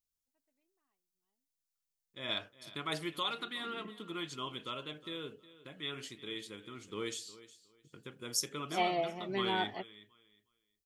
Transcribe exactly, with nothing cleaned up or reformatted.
Vai ter bem mais, mas. É, se tem mais Vitória também não é muito grande, não. Vitória deve ter até menos que três, deve ter uns dois. Deve, ter- deve ser pelo mesmo, mesmo É, é tamanho menor. aí.